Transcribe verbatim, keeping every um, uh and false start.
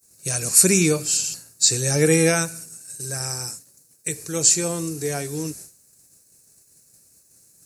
Y a los fríos se le agrega la explosión de algún